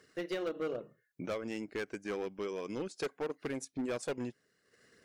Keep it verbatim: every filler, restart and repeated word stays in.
Это дело было. Давненько это дело было. Ну, с тех пор, в принципе, не особо не...